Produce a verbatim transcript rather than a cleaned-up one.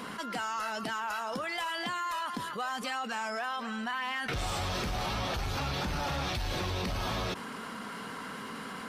Gaga, ooh la la, what's your bad romance?